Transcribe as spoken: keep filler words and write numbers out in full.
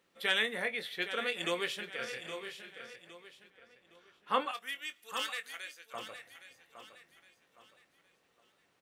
Challenge है कि इस क्षेत्र में इनोवेशन कैसे इनोवेशन कैसे इनोवेशन कैसे हम अभी भी पुराने ढारे से चल रहे हैं।